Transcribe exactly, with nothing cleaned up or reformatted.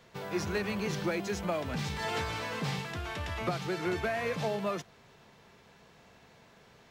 is living his greatest moment. But with Roubaix almost